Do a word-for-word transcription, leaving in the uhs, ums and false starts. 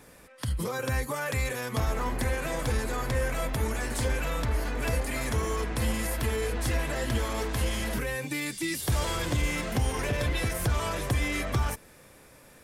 Vorrei guarire ma non credo, vedo nero pure il cielo, vetri rotti, specie negli occhi, prenditi sogni, pure i miei soldi, basta.